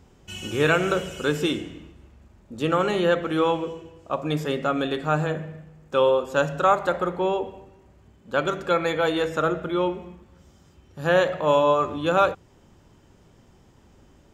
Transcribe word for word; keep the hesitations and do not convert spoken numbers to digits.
घेरंड ऋषि जिन्होंने यह प्रयोग अपनी संहिता में लिखा है। तो सहस्त्रार चक्र को जागृत करने का यह सरल प्रयोग है और यह